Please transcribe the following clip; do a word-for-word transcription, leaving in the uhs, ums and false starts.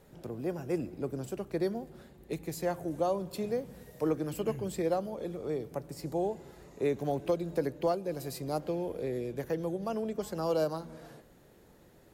Problema de él. Lo que nosotros queremos es que sea juzgado en Chile por lo que nosotros consideramos, él eh, participó eh, como autor intelectual del asesinato eh, de Jaime Guzmán, único senador además